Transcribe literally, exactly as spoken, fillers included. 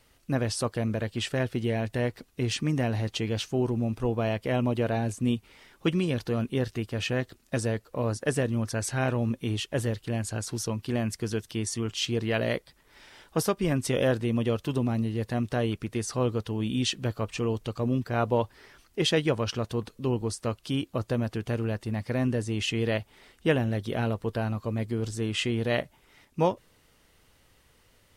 Neves szakemberek is felfigyeltek, és minden lehetséges fórumon próbálják elmagyarázni, hogy miért olyan értékesek ezek az ezernyolcszázhárom és ezerkilencszázhuszonkilenc között készült sírjelek. A Szapiencia Erdély Magyar Tudományegyetem tájépítész hallgatói is bekapcsolódtak a munkába, és egy javaslatot dolgoztak ki a temető területének rendezésére, jelenlegi állapotának a megőrzésére. Ma